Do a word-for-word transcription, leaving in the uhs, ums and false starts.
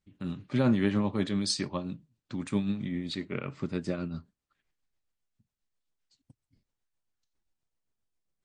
嗯，不知道你为什么会这么喜欢独钟于这个伏特加呢？